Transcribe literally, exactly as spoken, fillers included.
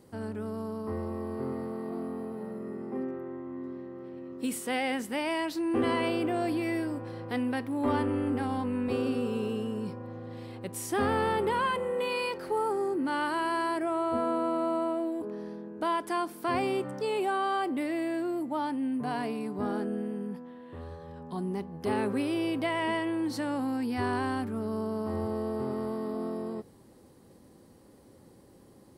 He says there's nine o' you and but one o' me. It's an unequal marrow, but I'll fight ye anew one by one on the dowie downs o' Yarrow.